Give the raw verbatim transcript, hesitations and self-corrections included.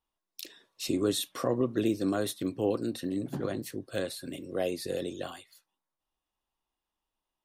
She was probably the most important and influential person in Ray's early life.